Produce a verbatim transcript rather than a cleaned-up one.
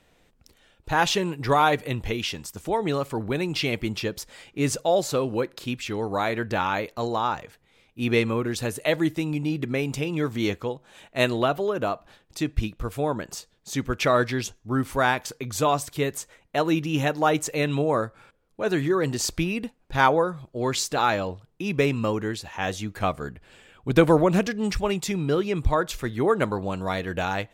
Passion, drive, and patience. The formula for winning championships is also what keeps your ride or die alive. eBay Motors has everything you need to maintain your vehicle and level it up to peak performance. Superchargers, roof racks, exhaust kits, L E D headlights, and more. Whether you're into speed, power, or style, eBay Motors has you covered. With over one hundred twenty-two million parts for your number one ride or die,